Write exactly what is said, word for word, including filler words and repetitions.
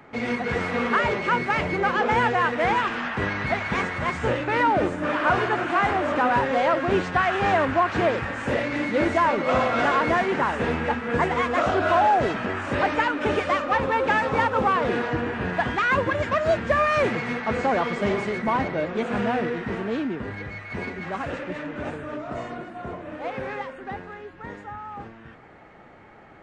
Hey, come back, you're not allowed out there. That's, that's the film. Only the players go out there. We stay here and watch it. You don't. No, I know you don't. And, and that's the ball. But don't kick it that way. We're going the other way. But no, what are, what are you doing? I'm sorry, officer. It's, it's my bird. Yes, I know. It was an emu. It likes Christmas. Emu, that's the referee's whistle.